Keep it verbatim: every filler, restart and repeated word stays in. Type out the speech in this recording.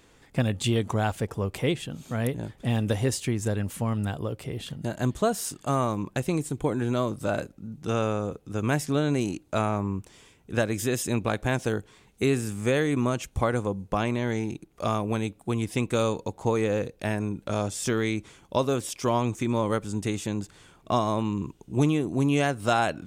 kind of geographic location, right? Yeah. And the histories that inform that location. Yeah, and plus, um, I think it's important to know that the the masculinity um, that exists in Black Panther is very much part of a binary. Uh, when it, when you think of Okoye and uh, Suri, all those strong female representations. Um, when you when you add that,